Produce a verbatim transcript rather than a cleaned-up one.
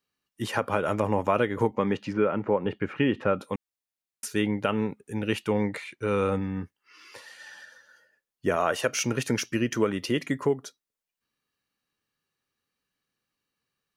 ich habe halt einfach noch weitergeguckt, weil mich diese Antwort nicht befriedigt hat und deswegen dann in Richtung, ähm, ja, ich habe schon Richtung Spiritualität geguckt.